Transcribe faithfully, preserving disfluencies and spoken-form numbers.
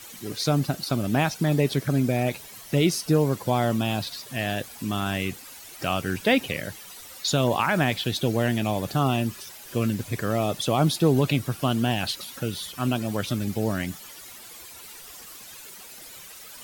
some some of the mask mandates are coming back. They still require masks at my daughter's daycare. So I'm actually still wearing it all the time, going in to pick her up. So I'm still looking for fun masks because I'm not going to wear something boring.